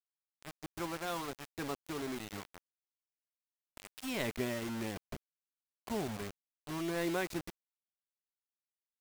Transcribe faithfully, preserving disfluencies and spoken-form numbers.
e si troverà una sistemazione migliore. Chi è che è in Nepal? Come? Non ne hai mai sentito?